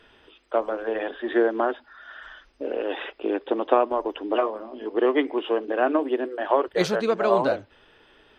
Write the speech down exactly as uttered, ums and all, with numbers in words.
tablas de ejercicio y demás, eh, que esto no estábamos acostumbrados, ¿no? Yo creo que incluso en verano vienen mejor que Eso te iba a preguntar. Ahora.